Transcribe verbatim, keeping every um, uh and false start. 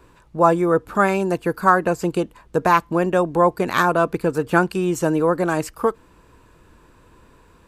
while you were praying that your car doesn't get the back window broken out of because of junkies and the organized crook.